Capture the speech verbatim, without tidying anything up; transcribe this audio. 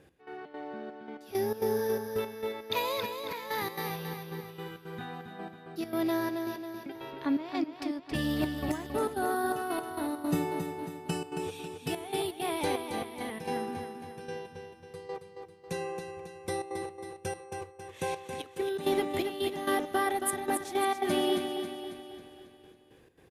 You and I, you and I are meant to be in one world. Yeah, yeah. You give me the peanut butter to my jelly.